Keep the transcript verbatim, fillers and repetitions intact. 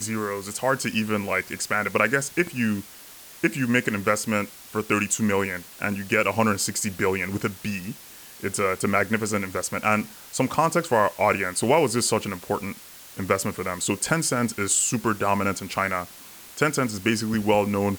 zeros. It's hard to even like expand it. But I guess if you if you make an investment for thirty-two million and you get one hundred sixty billion with a B, it's a it's a magnificent investment. And some context for our audience. So why was this such an important investment for them? So Tencent is super dominant in China. Tencent is basically well known